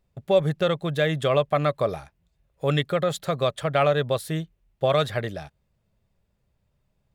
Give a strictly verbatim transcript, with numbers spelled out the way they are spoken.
କୂପ ଭିତରକୁ ଯାଇ ଜଳପାନ କଲା, ଓ ନିକଟସ୍ଥ ଗଛ ଡାଳରେ ବସି, ପର ଝାଡ଼ିଲା ।